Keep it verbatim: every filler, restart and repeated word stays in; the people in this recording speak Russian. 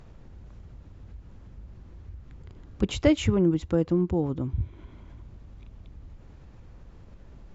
почитай чего-нибудь по этому поводу.